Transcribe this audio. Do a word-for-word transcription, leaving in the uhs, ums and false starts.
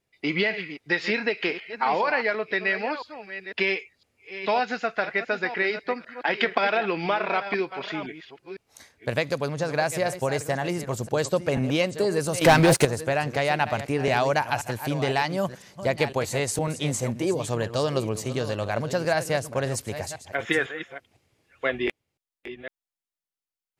Y bien, decir de que ahora ya lo tenemos, que todas esas tarjetas de crédito hay que pagarlas lo más rápido posible. Perfecto, pues muchas gracias por este análisis, por supuesto, pendientes de esos cambios que se esperan que hayan a partir de ahora hasta el fin del año, ya que pues es un incentivo, sobre todo en los bolsillos del hogar. Muchas gracias por esa explicación. Así es. Buen día.